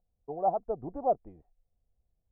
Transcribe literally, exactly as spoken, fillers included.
নোংরা হাতটা ধুতে পারতিস।